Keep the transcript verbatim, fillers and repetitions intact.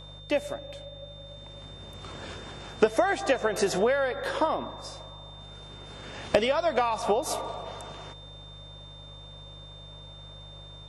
different. The first difference is where it comes. In the other Gospels,